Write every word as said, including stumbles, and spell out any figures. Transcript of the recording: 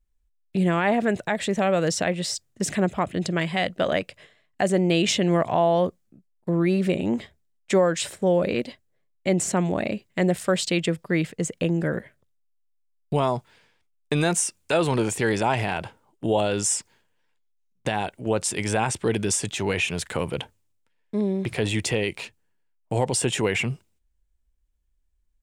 you know, I haven't actually thought about this. I just, this kind of popped into my head, but like as a nation, we're all grieving George Floyd in some way. And the first stage of grief is anger. Well, and that's, that was one of the theories I had, was that what's exasperated this situation is COVID. Mm. Because you take a horrible situation,